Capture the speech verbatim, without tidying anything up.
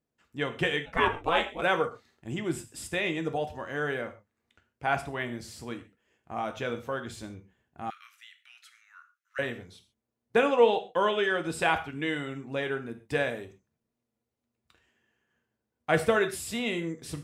you know, get good bike, whatever. And he was staying in the Baltimore area, passed away in his sleep. Uh, Jalen Ferguson uh, of the Baltimore Ravens. Then a little earlier this afternoon, later in the day, I started seeing some